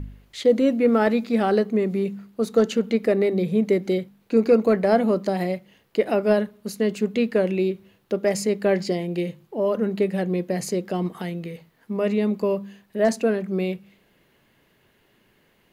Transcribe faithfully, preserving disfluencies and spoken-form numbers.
शदीद बीमारी की हालत में भी उसको छुट्टी करने नहीं देते, क्योंकि उनको डर होता है कि अगर उसने छुट्टी कर ली तो पैसे कट जाएंगे और उनके घर में पैसे कम आएंगे। मरियम को रेस्टोरेंट में